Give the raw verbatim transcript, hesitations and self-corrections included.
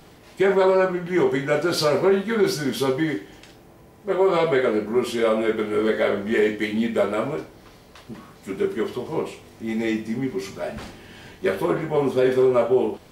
Και έβγαλα ένα βιβλίο, πενήντα τέσσερα χρόνια και δεν στήριξα. Ότι εγώ δεν με έκανε πλούσια αν έπαιρνε δέκα βιβλία ή πενήντα να είμαι, και ούτε πιο φτωχός. Είναι η τιμή που σου κάνει. Γι' αυτό λοιπόν θα ήθελα να πω